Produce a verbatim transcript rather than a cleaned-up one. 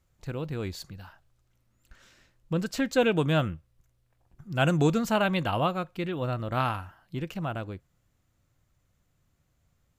대로 되어 있습니다. 먼저 칠 절을 보면 나는 모든 사람이 나와 같기를 원하노라 이렇게 말하고 있고